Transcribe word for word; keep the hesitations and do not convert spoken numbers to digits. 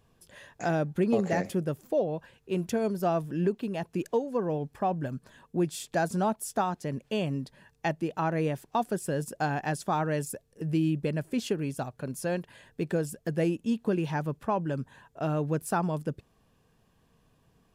Uh, bringing okay. that to the fore in terms of looking at the overall problem, which does not start and end at the R A F offices uh, as far as the beneficiaries are concerned, because they equally have a problem uh, with some of the